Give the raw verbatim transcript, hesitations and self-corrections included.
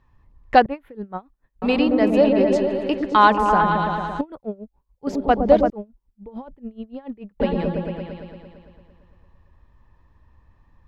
ਕਦੇ ਫ਼ਿਲਮਾਂ ਮੇਰੀ ਨਜ਼ਰ ਵਿੱਚ ਇੱਕ ਆਰਟ ਸਨ, ਹੁਣ ਉਹ ਉਸ ਪੱਧਰ ਤੋਂ ਬਹੁਤ ਨੀਵੀਆਂ ਡਿੱਗ ਪਈਆਂ।